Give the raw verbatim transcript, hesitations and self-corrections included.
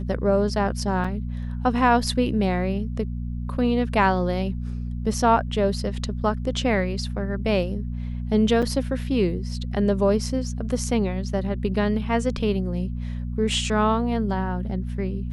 that rose outside, of how sweet Mary, the Queen of Galilee, besought Joseph to pluck the cherries for her babe, and Joseph refused, and the voices of the singers that had begun hesitatingly grew strong and loud and free.